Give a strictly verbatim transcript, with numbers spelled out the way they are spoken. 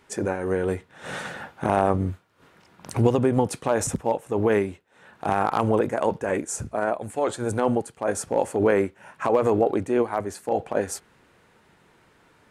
there really. Um, will there be multiplayer support for the Wii? Uh, and will it get updates? Uh, unfortunately, there's no multiplayer support for Wii. However, what we do have is four-player